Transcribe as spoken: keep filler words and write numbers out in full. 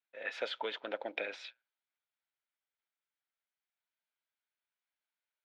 essas coisas quando acontece.